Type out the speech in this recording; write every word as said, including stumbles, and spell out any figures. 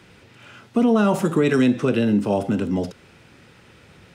but allow for greater input and involvement of multiple